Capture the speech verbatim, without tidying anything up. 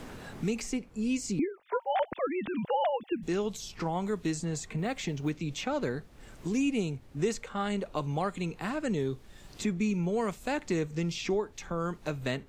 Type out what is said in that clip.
makes it easier for all parties involved to build stronger business connections with each other, leading this kind of marketing avenue to be more effective than short-term event